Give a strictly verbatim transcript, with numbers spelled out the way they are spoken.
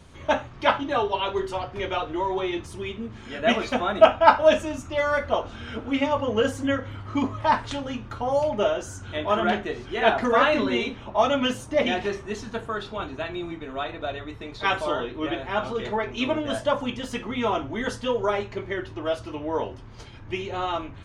I know why we're talking about Norway and Sweden. Yeah, that was funny. That was hysterical. We have a listener who actually called us and on corrected a, yeah, uh, corrected finally, on a mistake. Yeah, this, this is the first one. Does that mean we've been right about everything so absolutely. far? Absolutely. We've yeah, been absolutely okay, correct. We'll Even on the that. stuff we disagree on, we're still right compared to the rest of the world. The um,